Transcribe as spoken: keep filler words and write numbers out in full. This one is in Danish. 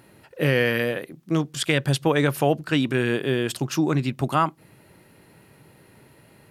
Øh, nu skal jeg passe på ikke at foregribe øh, strukturen i dit program.